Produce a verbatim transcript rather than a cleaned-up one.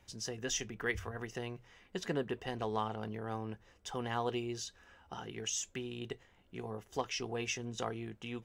and say this should be great for everything. It's going to depend a lot on your own tonalities, uh, your speed, your fluctuations. Are you do you